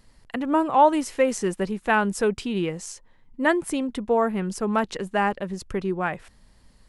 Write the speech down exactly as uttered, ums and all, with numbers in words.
And among all these faces that he found so tedious, none seemed to bore him so much as that of his pretty wife.